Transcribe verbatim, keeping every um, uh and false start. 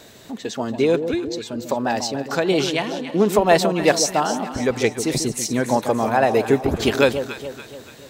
Donc, que ce soit un D E P, que ce soit une formation collégiale ou une formation universitaire. Puis l'objectif, c'est de signer un contrat moral avec eux pour qu'ils reviennent.